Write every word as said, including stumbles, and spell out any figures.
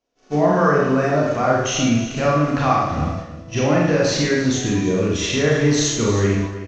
Former Atlanta Fire Chief Kelvin Cochran joined us here in the studio to share his story